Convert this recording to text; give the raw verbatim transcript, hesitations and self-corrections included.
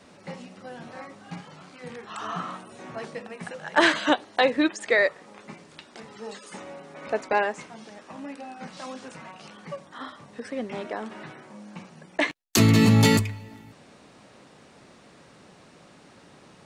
And you put under your dress, like that makes it like a hoop skirt. Like this. That's badass. Oh my gosh, I want this night. Looks like a nightgown.